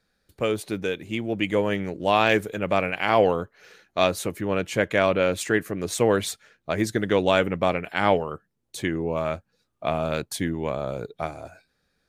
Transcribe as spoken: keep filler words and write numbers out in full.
posted that he will be going live in about an hour. Uh, so if you want to check out uh, Straight from the Source, uh, he's going to go live in about an hour to uh, uh, to uh, uh,